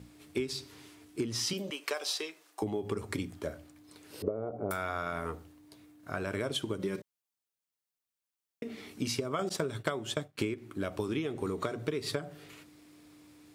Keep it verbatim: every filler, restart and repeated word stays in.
es el sindicarse como proscripta. Va a alargar su candidatura y se avanzan las causas que la podrían colocar presa